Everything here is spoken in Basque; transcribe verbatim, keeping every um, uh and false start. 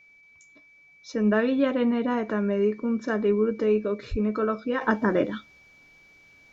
Sendagilearen Era eta Medikuntza Liburutegiko Ginekologia atalera.